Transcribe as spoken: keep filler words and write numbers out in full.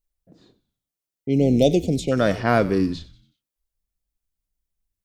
You know, another concern I have is